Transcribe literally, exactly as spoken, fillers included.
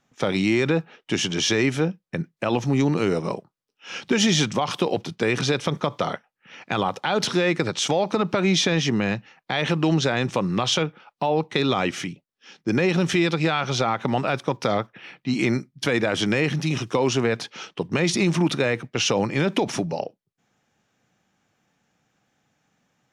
varieerde tussen de zeven en elf miljoen euro. Dus is het wachten op de tegenzet van Qatar. En laat uitgerekend het zwalkende Paris Saint-Germain eigendom zijn van Nasser Al-Khelaifi, de negenenveertigjarige zakenman uit Qatar die in tweeduizend negentien gekozen werd tot meest invloedrijke persoon in het topvoetbal.